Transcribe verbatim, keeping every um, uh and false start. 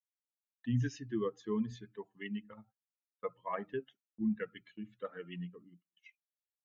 Diese Situation ist jedoch weniger verbreitet und der Begriff daher weniger üblich.